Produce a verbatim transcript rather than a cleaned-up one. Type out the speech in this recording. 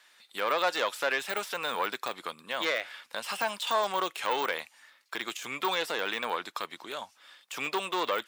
여러 가지 역사를 새로 쓰는 월드컵이거든요. 예. 사상 처음으로 겨울에 그리고 중동에서 열리는 월드컵이고요. 중동도 넓,